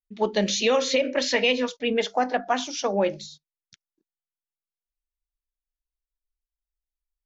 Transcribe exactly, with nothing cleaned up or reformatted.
La potenció sempre segueix els primers quatre passos següents.